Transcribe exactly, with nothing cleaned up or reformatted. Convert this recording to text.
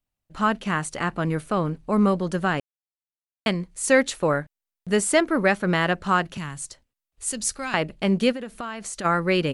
podcast app on your phone or mobile device. Then, search for the Semper Reformata podcast. Subscribe and give it a five-star rating.